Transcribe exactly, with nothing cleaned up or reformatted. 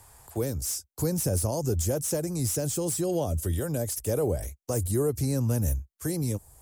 Quince. Quince has all the jet-setting essentials you'll want for your next getaway, like European linen, premium